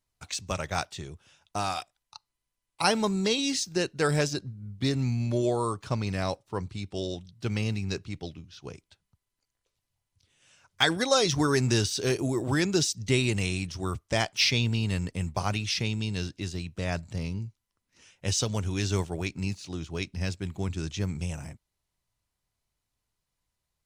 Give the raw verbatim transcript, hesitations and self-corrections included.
but I got to. Uh, I'm amazed that there hasn't been more coming out from people demanding that people lose weight. I realize we're in this uh, we're in this day and age where fat shaming and, and body shaming is, is a bad thing. As someone who is overweight and needs to lose weight and has been going to the gym, man, I